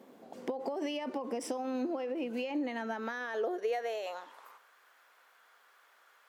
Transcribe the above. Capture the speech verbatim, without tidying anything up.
pocos días porque son jueves y viernes nada más, los días de,